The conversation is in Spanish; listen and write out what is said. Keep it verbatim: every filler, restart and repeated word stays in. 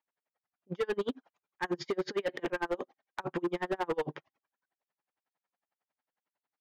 Johnny, ansioso y aterrado, apuñala a Bob.